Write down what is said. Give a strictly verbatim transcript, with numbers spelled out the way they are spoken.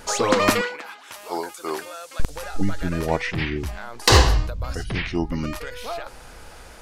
So, hello Phil, we've been watching you. I think you'll be